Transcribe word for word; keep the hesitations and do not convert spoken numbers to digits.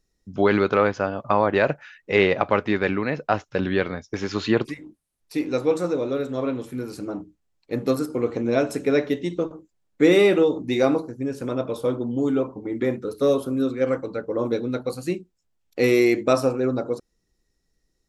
vuelve otra vez a, a variar eh, a partir del lunes hasta el viernes. ¿Es eso cierto? Sí, sí, las bolsas de valores no abren los fines de semana. Entonces, por lo general, se queda quietito. Pero digamos que el fin de semana pasó algo muy loco, me invento. Estados Unidos, guerra contra Colombia, alguna cosa así. Eh, vas a ver una cosa.